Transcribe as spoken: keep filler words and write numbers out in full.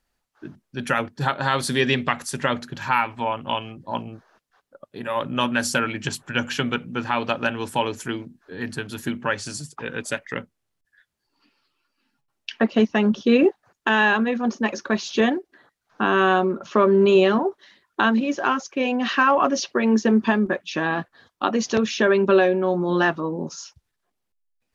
the drought, how, how severe the impacts the drought could have on on on you know not necessarily just production, but but how that then will follow through in terms of food prices, et cetera. Okay, thank you. Uh, I'll move on to the next question um, from Neil. Um, he's asking, how are the springs in Pembrokeshire? Are they still showing below normal levels?